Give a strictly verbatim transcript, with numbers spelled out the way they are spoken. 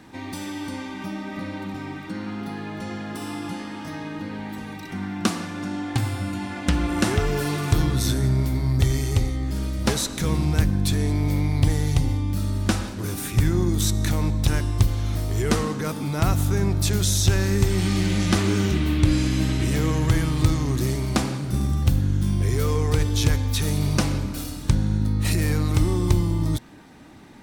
Nothing to say. You're eluding, you're rejecting.